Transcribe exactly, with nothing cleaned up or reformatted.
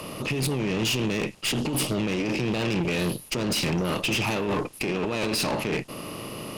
配送员是没是不从每一个订单里面赚钱的，就是还有给额外的小费。